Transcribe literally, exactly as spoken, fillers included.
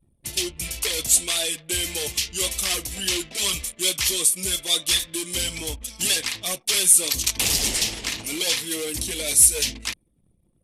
Couldn't touch my demo. Your career done, you just never get the memo. Yeah, I press up. I love you and Killer said.